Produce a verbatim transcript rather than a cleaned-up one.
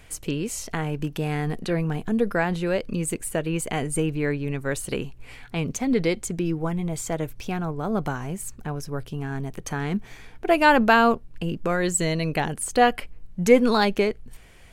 This piece I began during my undergraduate music studies at Xavier University. I intended it to be one in a set of piano lullabies I was working on at the time, but I got about eight bars in and got stuck, didn't like it,